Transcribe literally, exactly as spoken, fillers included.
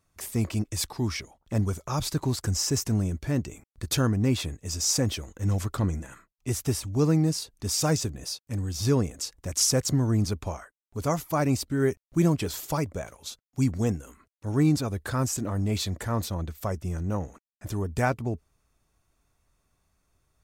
thinking is crucial, and with obstacles consistently impending, determination is essential in overcoming them. It's this willingness, decisiveness, and resilience that sets Marines apart. With our fighting spirit, we don't just fight battles, we win them. Marines are the constant our nation counts on to fight the unknown, and through adaptable